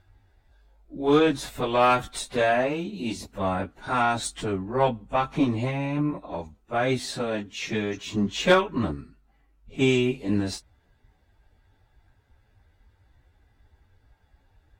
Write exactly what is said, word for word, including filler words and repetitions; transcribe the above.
Words for Life today is by Pastor Rob Buckingham of Bayside Church in Cheltenham, here in the